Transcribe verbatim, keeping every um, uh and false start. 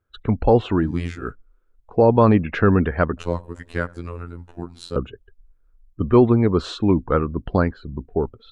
It's compulsory leisure. Clawbonny determined to have a talk with the captain on an important subject, the building of a sloop out of the planks of the Porpoise.